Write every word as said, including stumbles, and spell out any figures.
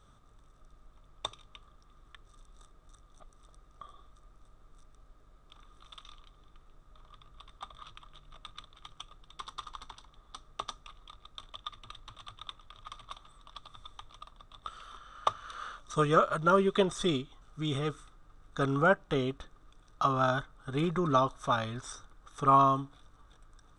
So yeah, now you can see we have converted our redo log files from